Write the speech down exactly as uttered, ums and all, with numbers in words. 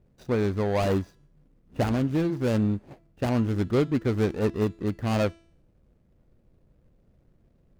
So there's always challenges, and challenges are good because it, it, it, it kind of